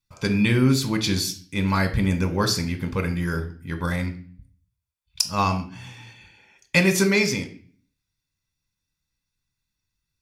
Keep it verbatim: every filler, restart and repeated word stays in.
the news, which is, in my opinion, the worst thing you can put into your, your brain. Um, and it's amazing.